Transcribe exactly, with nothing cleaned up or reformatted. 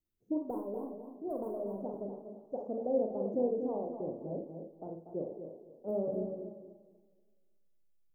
phun bài á, nhưng mà bài này là dạo phần dạo phần đây là toàn chơi cái trò kiểu đấy, toàn kiểu ờ